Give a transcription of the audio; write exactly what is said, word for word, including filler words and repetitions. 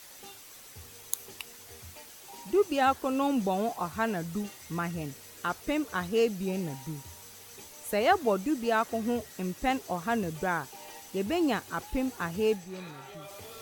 Du biako no mbon oha na du mahen apem ahebien na du. Se ye bo du biako ho mpen oha na du a ye benya apem ahebien na du.